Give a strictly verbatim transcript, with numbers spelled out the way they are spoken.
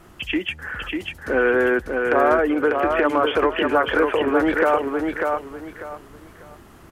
Ta inwestycja ma szeroki zakres, on wynika